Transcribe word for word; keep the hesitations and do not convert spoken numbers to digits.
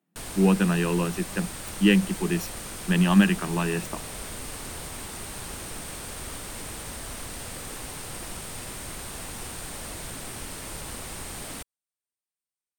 vuotena, jolloin sitten jenkkipudis meni Amerikan lajeista.